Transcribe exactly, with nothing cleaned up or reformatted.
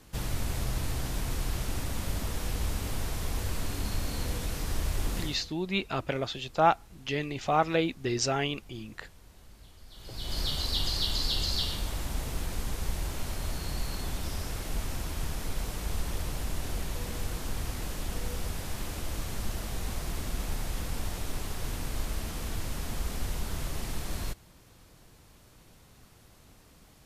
Gli studi apre la società Jenny Farley Design incorporated